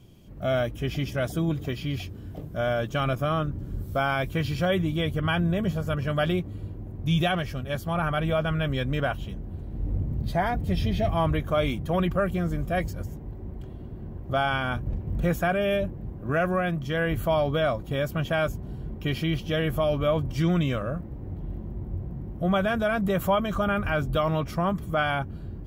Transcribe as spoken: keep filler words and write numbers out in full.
کشیش رسول، کشیش جاناتان و کشیش های دیگه که من نمیشناسمشون ولی دیدمشون، اسما رو همه رو یادم نمیاد، میبخشید. چند کشیش آمریکایی، تونی پرکینز این تکساس و پسر رورند جری فالویل که اسمش از کشیش جری فالویل جونیور، اومدن دارن دفاع میکنن از دونالد ترامپ و